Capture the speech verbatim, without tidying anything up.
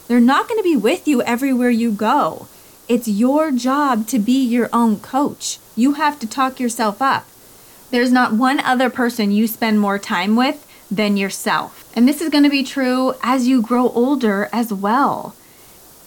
They're not going to be with you everywhere you go. It's your job to be your own coach. You have to talk yourself up. There's not one other person you spend more time with than yourself. And this is going to be true as you grow older as well.